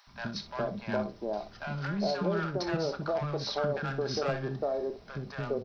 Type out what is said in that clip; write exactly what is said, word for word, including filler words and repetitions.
that spark gap. Uh, very similar to Tesla coil circuit undecided, but um,